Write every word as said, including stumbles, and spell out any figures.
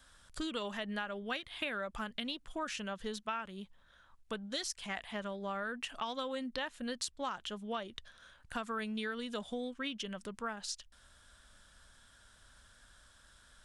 Pluto had not a white hair upon any portion of his body, but this cat had a large, although indefinite splotch of white, covering nearly the whole region of the breast.